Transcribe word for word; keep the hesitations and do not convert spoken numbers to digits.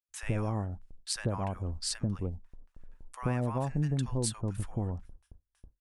They are, said Otto simply, for I have often been told so before.